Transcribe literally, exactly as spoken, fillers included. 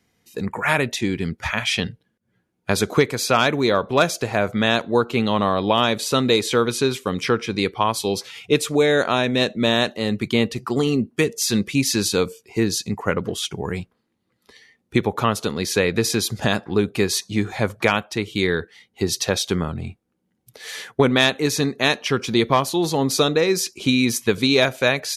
and gratitude and passion. As a quick aside, we are blessed to have Matt working on our live Sunday services from Church of the Apostles. It's where I met Matt and began to glean bits and pieces of his incredible story. People constantly say, "This is Matt Lucas. You have got to hear his testimony." When Matt isn't at Church of the Apostles on Sundays, he's the V F X